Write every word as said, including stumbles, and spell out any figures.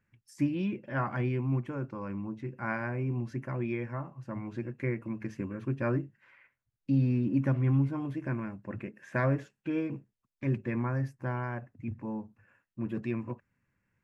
Sí, a- hay mucho de todo, hay mucho, hay música vieja, o sea, música que como que siempre he escuchado y, y, y también mucha música nueva, porque sabes que el tema de estar tipo mucho tiempo